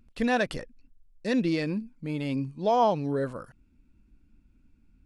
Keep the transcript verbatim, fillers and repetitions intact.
Connecticut. Indian, meaning long river.